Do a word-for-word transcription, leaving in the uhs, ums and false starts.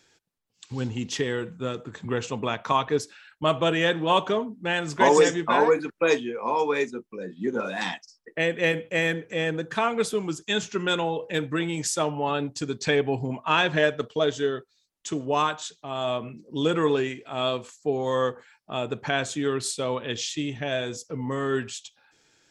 when he chaired the, the Congressional Black Caucus. My buddy Ed, welcome, man. It's great always, to have you back. Always a pleasure. Always a pleasure. You know that. And and and and the Congressman was instrumental in bringing someone to the table whom I've had the pleasure to watch um, literally uh, for uh, the past year or so as she has emerged